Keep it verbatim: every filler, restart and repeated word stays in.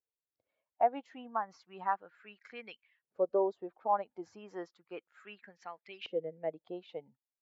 Every three months, we have a free clinic for those with chronic diseases to get free consultation and medication.